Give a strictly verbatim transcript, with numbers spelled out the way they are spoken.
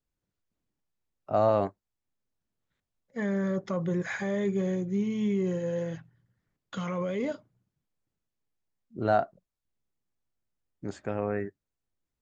اه. آه طب الحاجة دي آه كهربائية؟ لا، مش كهربائية.